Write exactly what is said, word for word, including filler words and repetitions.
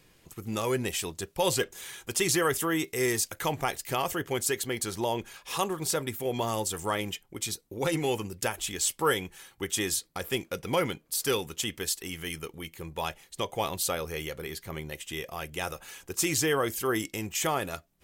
with no initial deposit. The T zero three is a compact car, three point six metres long, one hundred seventy-four miles of range, which is way more than the Dacia Spring, which is, I think, at the moment, still the cheapest E V that we can buy. It's not quite on sale here yet, but it is coming next year, I gather. The T zero three in China